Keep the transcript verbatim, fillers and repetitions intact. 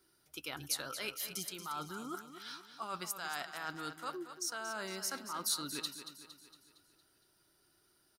de gerne have tørret af, fordi de er meget hvide, og hvis der er noget på dem, så, øh, så er det meget tydeligt.